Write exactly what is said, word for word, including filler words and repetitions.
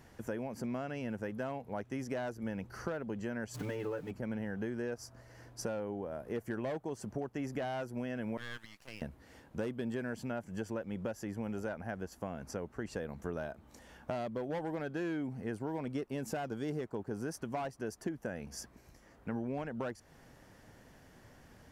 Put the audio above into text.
If they want some money, and if they don't, like these guys have been incredibly generous to me to let me come in here and do this. So uh, if you're local, support these guys when and wherever you can. They've been generous enough to just let me bust these windows out and have this fun, so appreciate them for that. Uh, but what we're going to do is we're going to get inside the vehicle, because this device does two things. Number one, it breaks